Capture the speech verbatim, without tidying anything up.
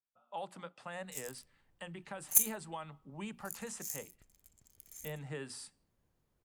ultimate plan is, and because he has won, we participate in his